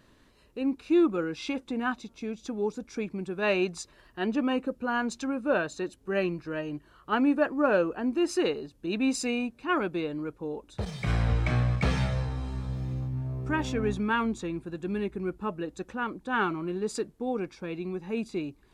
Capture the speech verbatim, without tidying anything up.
In Cuba, a shift in attitudes towards the treatment of AIDS, and Jamaica plans to reverse its brain drain. I'm Yvette Rowe, and this is B B C Caribbean Report. Pressure is mounting for the Dominican Republic to clamp down on illicit border trading with Haiti.